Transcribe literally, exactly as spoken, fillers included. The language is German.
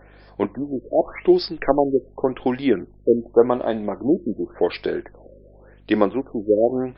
Und dieses Abstoßen kann man jetzt kontrollieren. Und wenn man einen Magneten sich vorstellt, den man sozusagen